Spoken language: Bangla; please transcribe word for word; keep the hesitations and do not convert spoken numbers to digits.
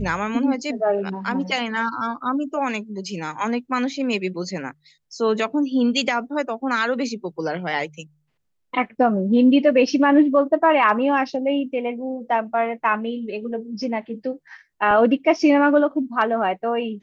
না, আমার মনে হয় যে বুঝতে পারি আ- না, আমি হ্যাঁ। জানি না, আ- আমি তো অনেক বুঝি না, অনেক মানুষই মেবি বোঝে না। সো যখন হিন্দি ডাব হয় তখন আরো বেশি পপুলার হয় আই থিঙ্ক। একদমই, হিন্দি তো বেশি মানুষ বলতে পারে, আমিও আসলে এই তেলেগু তারপরে তামিল এগুলো বুঝি না, কিন্তু আহ ওদিককার সিনেমাগুলো খুব ভালো হয়, তো ওই